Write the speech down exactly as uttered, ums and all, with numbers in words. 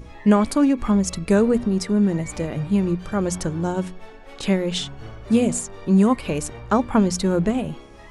Not till you promise to go with me to a minister and hear me promise to love, cherish. Yes, in your case, I'll promise to obey.